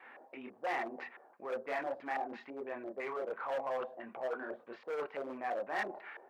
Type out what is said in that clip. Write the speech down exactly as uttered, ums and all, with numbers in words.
event where Dennis, Matt, and Steven, they were the co-hosts and partners facilitating that event.